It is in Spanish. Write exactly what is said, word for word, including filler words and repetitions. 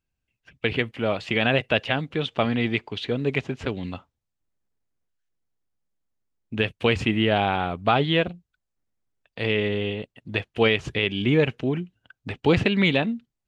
Por ejemplo, si ganara esta Champions, para mí no hay discusión de que esté el segundo. Después iría Bayern, eh, después el Liverpool, después el Milan.